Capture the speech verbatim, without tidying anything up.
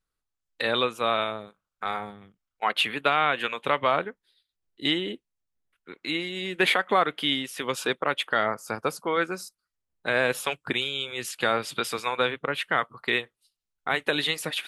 elas a, a uma atividade ou no trabalho e, e deixar claro que se você praticar certas coisas, é, são crimes que as pessoas não devem praticar, porque a inteligência